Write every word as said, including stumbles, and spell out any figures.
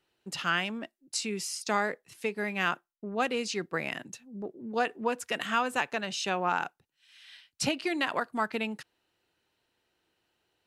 time to start figuring out what is your brand? What what's going how is that going to show up? Take your network marketing